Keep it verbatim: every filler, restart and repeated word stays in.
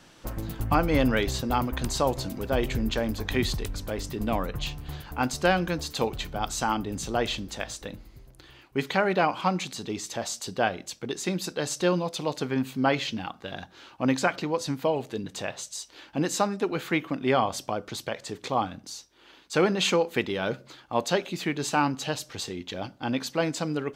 I'm Ian Rees and I'm a consultant with Adrian James Acoustics based in Norwich, and today I'm going to talk to you about sound insulation testing. We've carried out hundreds of these tests to date, but it seems that there's still not a lot of information out there on exactly what's involved in the tests, and it's something that we're frequently asked by prospective clients. So in this short video, I'll take you through the sound test procedure and explain some of the